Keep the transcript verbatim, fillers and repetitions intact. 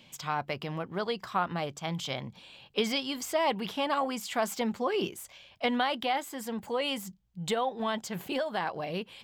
topic, and what really caught my attention is that you've said we can't always trust employees. And my guess is employees don't want to feel that way